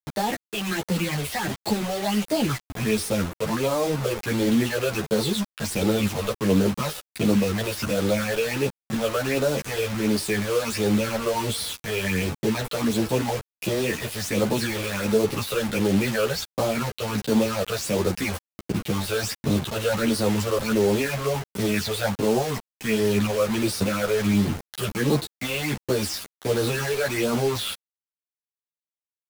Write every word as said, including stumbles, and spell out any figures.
en materializar cómo va el tema. Exacto. Por un lado, veinte mil millones de pesos que están en el Fondo Colombia en Paz, que nos va a administrar la A R N. De igual manera, el Ministerio de Hacienda nos eh, comentó, nos informó que existía la posibilidad de otros treinta mil millones para todo el tema restaurativo. Entonces, nosotros ya realizamos un órgano de gobierno, y eso se aprobó, que lo va a administrar el, el P N U D, y pues con eso ya llegaríamos